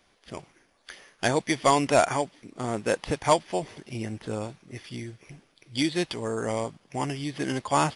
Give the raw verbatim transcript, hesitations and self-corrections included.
So I hope you found that help uh, that tip helpful, and uh, if you use it or uh, want to use it in a class,